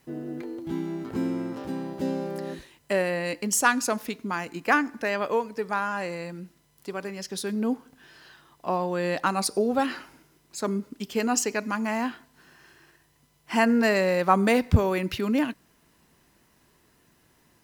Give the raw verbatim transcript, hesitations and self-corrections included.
Uh, en sang, som fik mig i gang, da jeg var ung, det var, uh, det var den, jeg skal synge nu. Og uh, Anders Ova, som I kender sikkert mange af jer, han uh, var med på en pioner